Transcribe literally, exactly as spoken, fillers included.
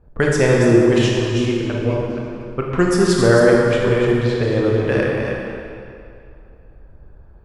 Prince Ansley wished to leave at once, but Princess Mary persuaded him to stay another day.